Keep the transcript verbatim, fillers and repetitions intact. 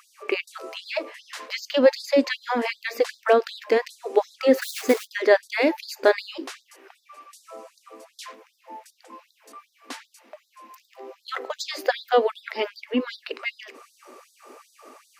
ब्रिकेड्स होती है, जिसकी वजह से जब हम हैंगर से कपड़ा उतारते हैं तो वो बहुत ही आसानी से निकल जाता है, फंसता नहीं। और कुछ इस तरह का वुडन हैंगर भी मार्केट में मिलता है।